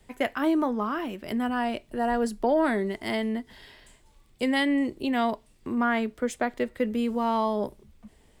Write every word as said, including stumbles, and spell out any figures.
that I am alive and that I that I was born. And and then, you know, my perspective could be, well,